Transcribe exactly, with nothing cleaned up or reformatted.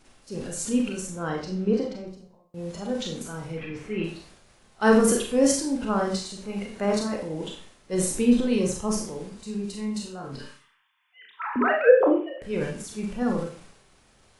A sleepless night in meditating on the intelligence I had received, I was at first inclined to think that I ought, as speedily as possible, to return to London. My appearance repelled